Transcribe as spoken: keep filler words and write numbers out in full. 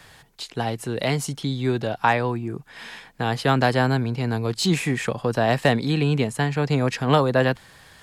来自 N C T U 的 I O U。 那希望大家呢明天能够继续守候在 F M 一零一点三 收听由陈乐为大家